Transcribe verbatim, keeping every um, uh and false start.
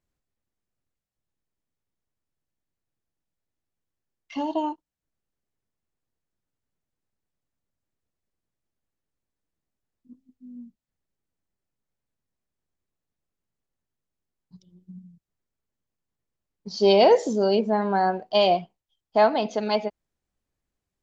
Caraca, Jesus amado. É, realmente, é mais